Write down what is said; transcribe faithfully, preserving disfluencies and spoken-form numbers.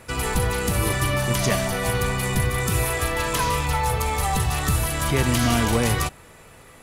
The devil. Get in my way.